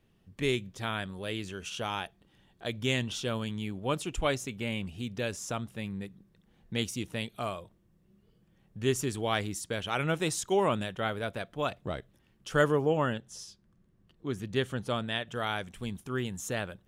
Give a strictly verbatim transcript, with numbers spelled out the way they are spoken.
big-time laser shot, again showing you once or twice a game he does something that makes you think, oh, this is why he's special. I don't know if they score on that drive without that play. Right. Trevor Lawrence was the difference on that drive between three and seven.